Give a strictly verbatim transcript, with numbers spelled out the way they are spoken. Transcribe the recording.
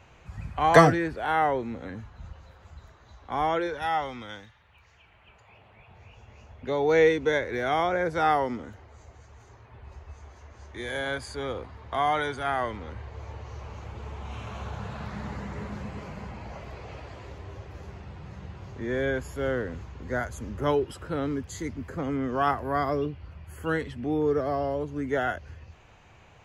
All Gone. this hour, man. All this hour, man. Go way back there. All this hour, man. Yes, sir. All this hour, man. Yes, sir. We got some goats coming, chicken coming, Rottweiler, French bulldogs. We got